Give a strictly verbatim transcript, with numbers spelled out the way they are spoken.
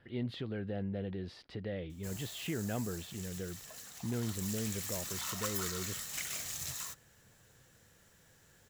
insular than, than it is today. You know, just sheer numbers, you know, there are millions and millions of golfers today where they just